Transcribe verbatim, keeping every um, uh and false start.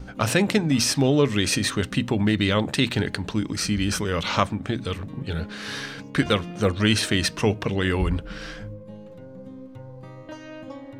I think in these smaller races where people maybe aren't taking it completely seriously or haven't put their, you know, put their, their race face properly on,